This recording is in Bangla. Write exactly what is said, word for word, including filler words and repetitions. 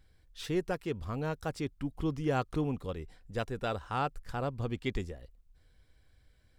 সে তাকে ভাঙা কাচের টুকরো দিয়ে আক্রমণ করে, যাতে তার হাত খারাপ ভাবে কেটে যায়।